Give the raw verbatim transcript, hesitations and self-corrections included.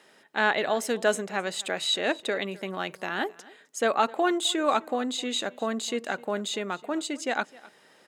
Uh, it also doesn't have a stress shift or anything like that. So, akonshū, akonshish, akonshit, akonshim, akonshitya.